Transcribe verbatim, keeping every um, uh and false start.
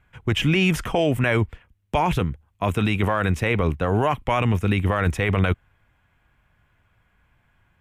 which leaves Cove now bottom of the League of Ireland table. They're rock bottom of the League of Ireland table now.